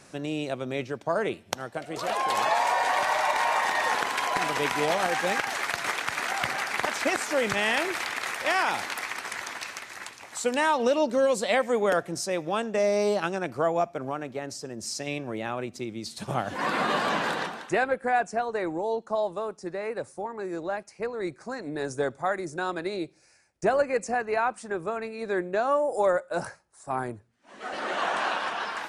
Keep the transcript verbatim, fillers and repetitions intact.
nominee of a major party in our country's history. Kind of a big deal, I think. That's history, man. Yeah. So now little girls everywhere can say, one day I'm going to grow up and run against an insane reality T V star. Democrats held a roll call vote today to formally elect Hillary Clinton as their party's nominee. Delegates had the option of voting either no or, ugh, fine.